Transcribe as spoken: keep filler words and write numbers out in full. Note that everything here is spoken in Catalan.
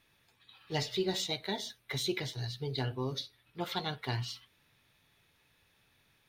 Les figues seques, que sí que se les menja el gos, no fan al cas.